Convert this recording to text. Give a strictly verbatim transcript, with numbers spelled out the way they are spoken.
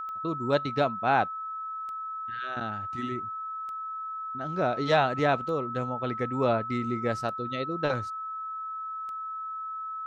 Satu, dua, tiga, empat. Nah, di li- nah, enggak, iya, dia betul, udah mau ke Liga dua. Di Liga satunya itu udah